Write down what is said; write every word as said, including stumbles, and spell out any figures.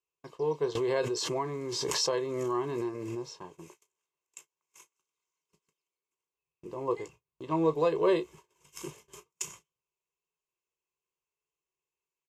Cool, because we had this morning's exciting run, and then this happened. Don't look at you. Don't look lightweight.